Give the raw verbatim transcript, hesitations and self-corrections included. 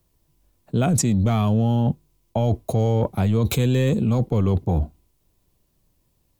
láti gba àwọn ọkọ̀ ayọ́kẹ́lẹ́ lọ́pọ̀lọpọ̀.